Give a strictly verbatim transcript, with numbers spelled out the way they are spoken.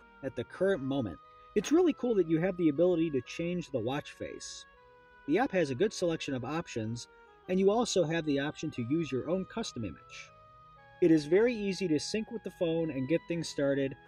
at the current moment. It's really cool that you have the ability to change the watch face. The app has a good selection of options, and you also have the option to use your own custom image. It is very easy to sync with the phone and get things started,